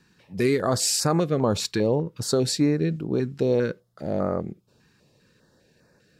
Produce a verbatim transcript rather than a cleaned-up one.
They are, some of them are still associated with the um,